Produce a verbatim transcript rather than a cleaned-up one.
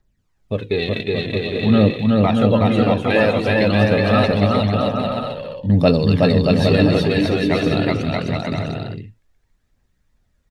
Porque uno, uno, uno conoce los players, que no hace nada, nunca lo nunca lo nunca lo